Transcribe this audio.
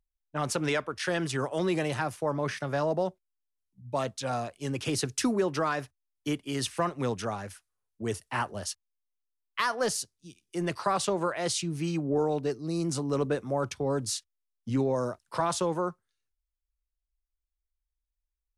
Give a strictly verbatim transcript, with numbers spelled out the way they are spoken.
Now, on some of the upper trims, you're only going to have four motion available. But uh, in the case of two-wheel drive, it is front-wheel drive with Atlas. Atlas, in the crossover S U V world, it leans a little bit more towards your crossover.